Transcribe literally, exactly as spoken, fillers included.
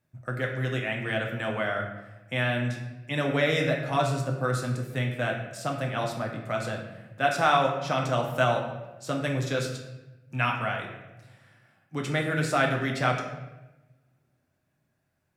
or get really angry out of nowhere, and in a way that causes the person to think that something else might be present. That's how Chantal felt. Something was just not right, which made her decide to reach out to